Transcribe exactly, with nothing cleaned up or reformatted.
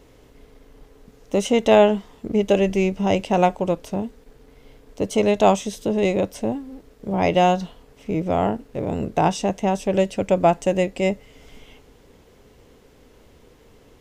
তো সেটার ভিতরে দুই ভাই খেলা করেছে। তো ছেলেটা অসুস্থ হয়ে গেছে, ভাইরাল ফিভার, এবং তার সাথে আসলে ছোট বাচ্চাদেরকে